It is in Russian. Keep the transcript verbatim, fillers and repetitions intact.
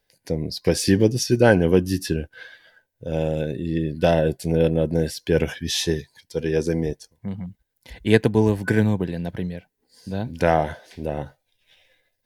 там спасибо, до свидания, водителю. И да, это, наверное, одна из первых вещей, которые я заметил. Угу. И это было в Гренобле, например, да? Да, да.